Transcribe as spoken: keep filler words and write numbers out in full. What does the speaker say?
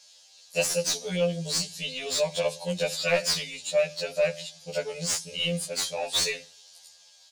Das dazugehörige Musikvideo sorgte aufgrund der Freizügigkeit der weiblichen Protagonisten ebenfalls für Aufsehen.